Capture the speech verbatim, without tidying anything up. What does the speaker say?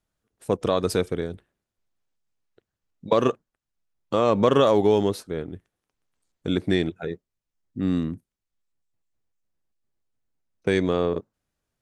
فترة اقعد اسافر يعني. بره. اه بره او جوه مصر يعني. الاتنين الحقيقة. امم. طيب ما